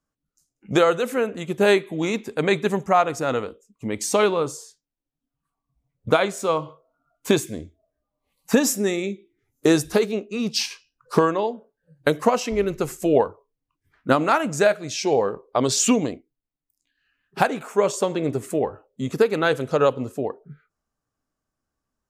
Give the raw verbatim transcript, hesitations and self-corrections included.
There are different, you can take wheat and make different products out of it. You can make soilas, daisa, tisni. Tisni is taking each kernel and crushing it into four. Now, I'm not exactly sure, I'm assuming. How do you crush something into four? You can take a knife and cut it up into four.